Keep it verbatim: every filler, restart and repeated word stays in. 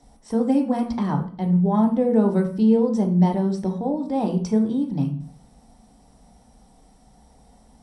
So they went out and wandered over fields and meadows the whole day till evening.